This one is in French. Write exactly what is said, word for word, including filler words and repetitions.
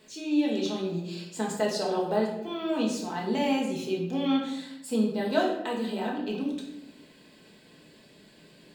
Les gens ils s'installent sur leur balcon, ils sont à l'aise, il fait bon. C'est une période agréable et donc